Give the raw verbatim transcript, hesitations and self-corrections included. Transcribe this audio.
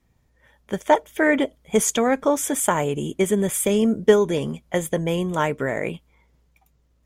The Thetford Historical Society is in the same building as the main library.